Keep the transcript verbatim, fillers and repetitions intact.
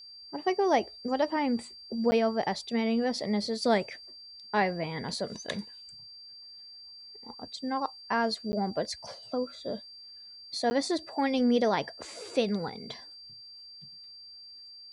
What if I go like, what if I'm way overestimating this and this is like Iran or something? Oh, it's not as warm, but it's closer. So this is pointing me to like Finland.